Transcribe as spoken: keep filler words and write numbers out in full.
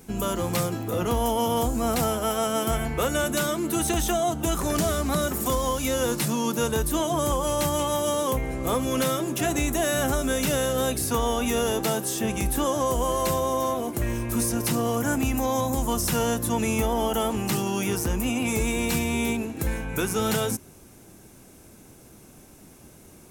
برا من برا من بلدم تو چشات بخونم حرفای تو دل تو، همونم که دیده همه عکسای بچگی تو. تو ستاره میماه واسه تو میارم روی زمین، بذار از